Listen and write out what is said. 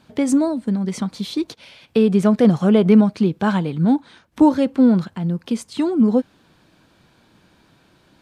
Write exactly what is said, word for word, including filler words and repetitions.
apaisement venant des scientifiques et des antennes relais démantelées parallèlement pour répondre à nos questions. Nous re-